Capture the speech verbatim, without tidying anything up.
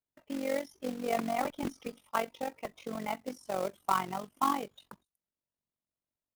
appears in the American Street Fighter cartoon episode Final Fight.